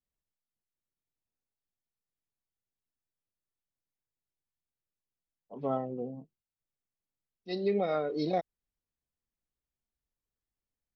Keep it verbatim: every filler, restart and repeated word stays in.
Vâng đúng. nhưng nhưng mà ý là